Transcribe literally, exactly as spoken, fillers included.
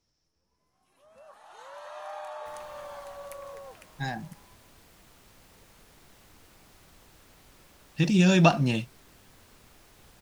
À, thế thì hơi bận nhỉ.